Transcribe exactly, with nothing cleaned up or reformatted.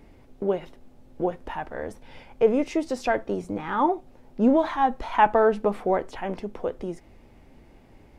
with, with peppers. If you choose to start these now, you will have peppers before it's time to put these